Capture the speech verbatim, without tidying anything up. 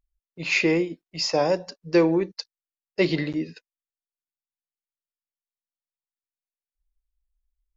Icay isɛa-d Dawed, agellid.